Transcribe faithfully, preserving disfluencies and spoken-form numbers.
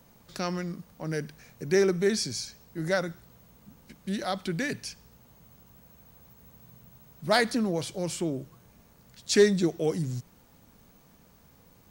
coming on a, a daily basis. You got to be up to date. Writing was also changing or evolving.